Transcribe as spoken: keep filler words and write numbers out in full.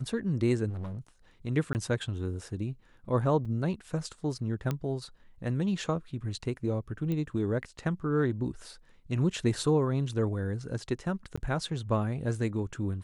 On certain days in the month, in different sections of the city, are held night festivals near temples, and many shopkeepers take the opportunity to erect temporary booths, in which they so arrange their wares as to tempt the passers-by as they go to and